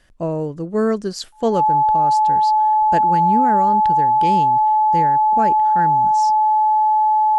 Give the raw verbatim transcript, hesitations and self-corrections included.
Oh, the world is full of impostors, but when you are on to their game, they are quite harmless.